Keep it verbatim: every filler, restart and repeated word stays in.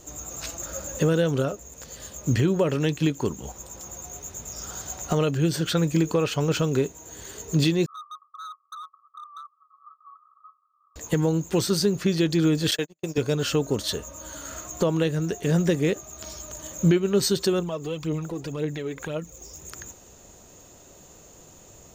এবারে আমরা ভিউ বাটনে ক্লিক করব। আমরা ভিউ সেকশনে ক্লিক করার সঙ্গে সঙ্গে যিনি এবং প্রসেসিং ফি যেটি রয়েছে সেটি কিন্তু এখানে শো করছে। তো আমরা এখান এখান থেকে বিভিন্ন সিস্টেমের মাধ্যমে পেমেন্ট করতে পারি, ডেবিট কার্ড,